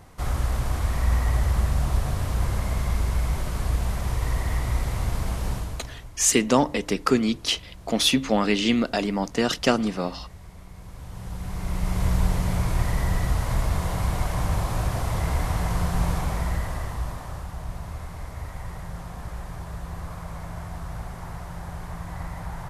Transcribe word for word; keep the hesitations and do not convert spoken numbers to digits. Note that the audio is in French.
Ses dents étaient coniques, conçues pour un régime alimentaire carnivore.